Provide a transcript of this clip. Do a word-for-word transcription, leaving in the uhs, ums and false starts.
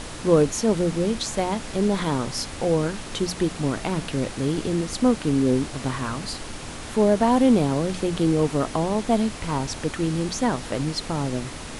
Lord Silverbridge sat in the house, or, to speak more accurately, in the smoking room of the house, for about an hour, thinking over all that had passed between himself and his father.